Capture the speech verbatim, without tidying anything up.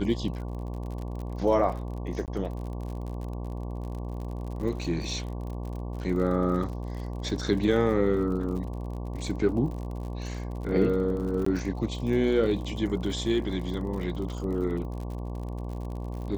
de l'équipe. Voilà, exactement. Ok. Et ben, c'est très bien, euh, M. Pérou. Euh, oui. Je vais continuer à étudier votre dossier. Bien évidemment, j'ai d'autres, euh,